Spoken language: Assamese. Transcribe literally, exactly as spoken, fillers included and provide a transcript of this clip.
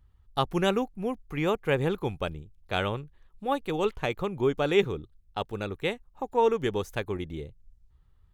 আপোনালোক মোৰ প্ৰিয় ট্ৰেভেল কোম্পানী কাৰণ মই কেৱল ঠাইখন গৈ পালেই হ'ল, আপোনালোকে সকলো ব্যৱস্থা কৰি দিয়ে।